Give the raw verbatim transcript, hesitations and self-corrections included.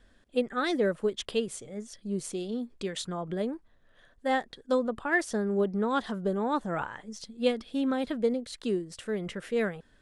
In either of which cases, you see, dear Snobling, that though the parson would not have been authorized, yet he might have been excused for interfering.